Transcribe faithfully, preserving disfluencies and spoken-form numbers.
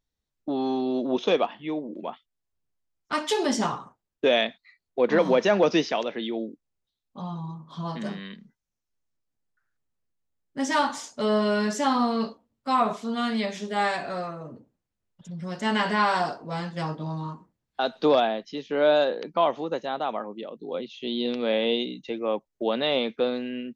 五五岁吧 ，U 五吧。啊，这么小？对，我知道、哦、我见过最小的是 U 五。哦，好的。嗯。那像呃像高尔夫呢，你也是在呃怎么说加拿大玩比较多吗？啊，对，其实高尔夫在加拿大玩会比较多，是因为这个国内跟